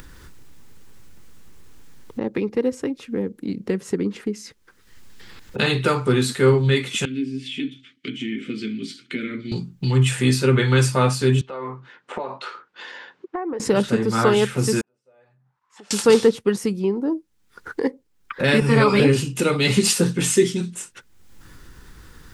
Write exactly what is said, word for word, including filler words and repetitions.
É bem interessante, né? E deve ser bem difícil. É, então, por isso que eu meio que tinha desistido de fazer música, porque era mu- muito difícil, era bem mais fácil editar foto, Ah, mas se eu acho que editar tu imagem, sonha, se, fazer. se tu sonha tá te perseguindo, É, eu, é, literalmente. literalmente tá perseguindo.